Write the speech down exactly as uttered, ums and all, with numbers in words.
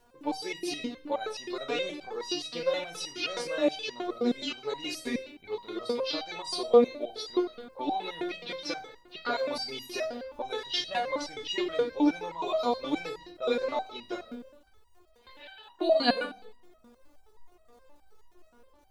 Позиції операції передають, російські найманці вже знають, що на передовій журналісти і готові розпочати масований обстріл. Колоною підтюпця тікаємо з місця. Олег Решетняк, Максим Чеблін, Володимир Малахов. Новини телеканал Інтер.